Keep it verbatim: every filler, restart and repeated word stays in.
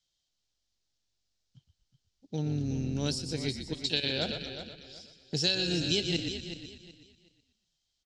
Un, no es ese que escuche. ¿Ah? Ese es de diez de diez.